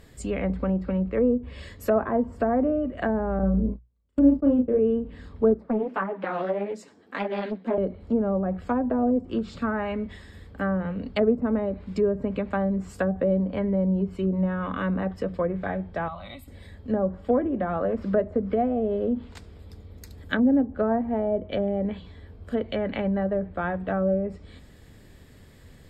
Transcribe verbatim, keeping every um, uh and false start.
year in twenty twenty-three. So I started um, twenty twenty-three with twenty-five dollars. I then put, you know, like five dollars each time. Um, every time I do a sinking fund stuff in, and then you see now I'm up to forty-five dollars. No, forty dollars. But today I'm gonna go ahead and put in another five dollars.